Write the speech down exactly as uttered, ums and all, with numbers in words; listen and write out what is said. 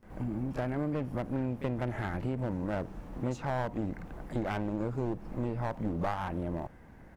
ตอนนั้นมันเป็นแบบมันเป็นปัญหาที่ผมแบบไม่ชอบอีกอีกอันหนึ่งก็คือไม่ชอบอยู่บ้านเนี่ยหมอ